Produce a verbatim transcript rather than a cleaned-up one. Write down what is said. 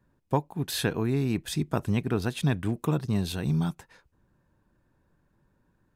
Pokud se o její případ někdo začne důkladně zajímat,